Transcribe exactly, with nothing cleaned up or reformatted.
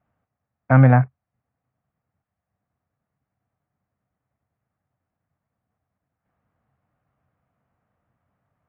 Dámela.